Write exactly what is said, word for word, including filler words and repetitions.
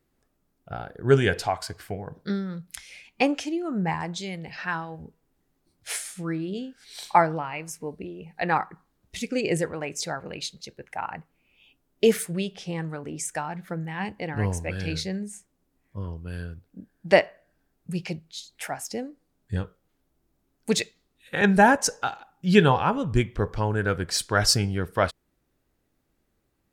uh, really a toxic form. Mm. And can you imagine how free our lives will be, and our, particularly as it relates to our relationship with God, if we can release God from that in our oh, expectations? Man. Oh man, that we could trust Him. Yep. Which, and that's uh, you know, I'm a big proponent of expressing your frustration.